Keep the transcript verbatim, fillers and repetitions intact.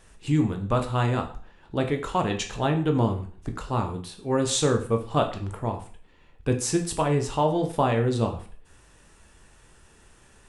human but high up, like a cottage climbed among the clouds, or a serf of hut and croft, that sits by his hovel fire as oft,